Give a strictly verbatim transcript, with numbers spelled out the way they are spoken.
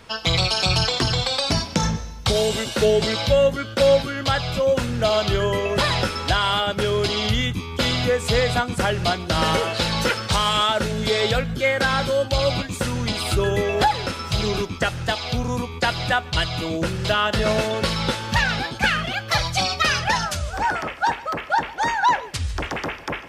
꼬불꼬불꼬불꼬불 맛 좋은 라면, 라면이 있기에 세상 살맛나. 하루에 열 개라도 먹을 수 있어. 후루룩 짭짭 후루룩 짭짭 맛 좋은 라면.